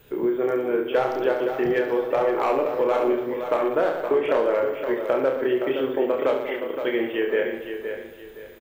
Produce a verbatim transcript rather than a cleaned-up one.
O'zimizning jahon semya do'stlarim alib, ular O'zbekistonda, Qo'shawlar, O'zbekistonda bir ikki yil sonda turib turgan yerda.